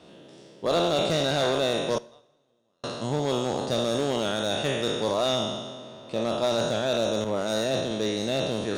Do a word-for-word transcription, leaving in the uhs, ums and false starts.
ولما كان هؤلاء هم المؤتمنون على حفظ القرآن كما قال تعالى: بل هو آيات بينات في